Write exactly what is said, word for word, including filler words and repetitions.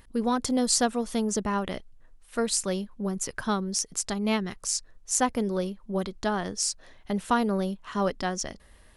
We want to know several things about it. Firstly, whence it comes, its dynamics. Secondly, what it does. And finally, how it does it.